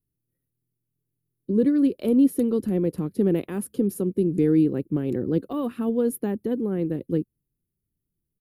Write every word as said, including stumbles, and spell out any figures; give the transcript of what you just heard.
literally any single time I talk to him and I ask him something very like minor, like, oh, how was that deadline that like